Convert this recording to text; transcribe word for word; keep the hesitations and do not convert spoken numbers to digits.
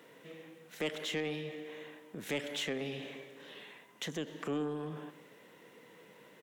Victory, victory to the Guru.